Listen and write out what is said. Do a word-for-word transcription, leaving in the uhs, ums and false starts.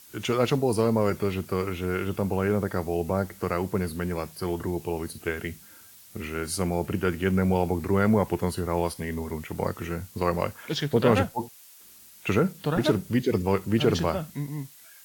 Čo, na čom bolo zaujímavé to, že, to že, že tam bola jedna taká voľba, ktorá úplne zmenila celú druhú polovicu tej hry. Že si sa mohol pridať k jednému alebo k druhému a potom si hral vlastne inú hru, čo bolo akože zaujímavé. Počkej, potom, že po... Čože? Witcher, Witcher dva. Witcher dva. Mm-mm.